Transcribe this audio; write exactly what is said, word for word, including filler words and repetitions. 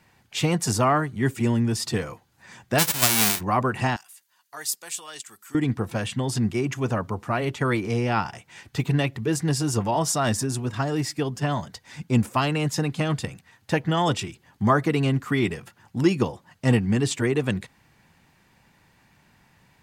Chances are you're feeling this too. That's why you need Robert Half. Our specialized recruiting professionals engage with our proprietary A I to connect businesses of all sizes with highly skilled talent in finance and accounting, technology, marketing and creative, legal, and administrative and